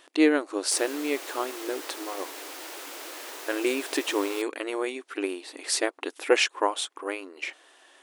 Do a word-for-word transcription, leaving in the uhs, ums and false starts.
Dear uncle, send me a kind note tomorrow, and leave to join you anywhere you please, except at Thrushcross Grange.